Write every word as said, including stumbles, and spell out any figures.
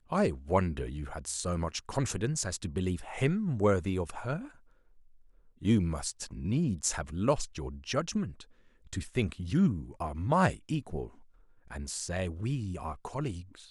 I wonder you had so much confidence as to believe him worthy of her. You must needs have lost your judgment to think you are my equal, and say we are colleagues.